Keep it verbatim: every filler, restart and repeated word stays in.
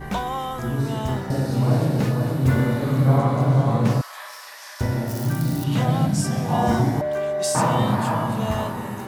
Central Valley.